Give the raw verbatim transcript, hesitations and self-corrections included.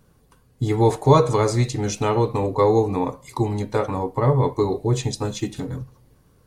Его вклад в развитие международного уголовного и гуманитарного права был очень значительным.